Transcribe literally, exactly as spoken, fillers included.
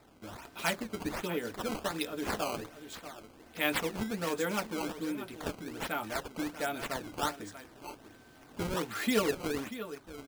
high-frequency player just on the other side. And so even though they're not the ones doing the decrypting of the sound, that's deep down inside the Blackleaf, they're really, really